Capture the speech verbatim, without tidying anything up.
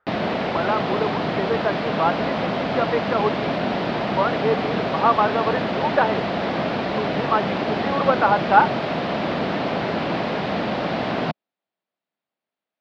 मला मूलभूत सेवेसाठी वाजवी किमतीची अपेक्षा होती, पण हे बिल महामार्गावरील लूट आहे. तुम्ही माझी बुद्धी उडवत आहात का?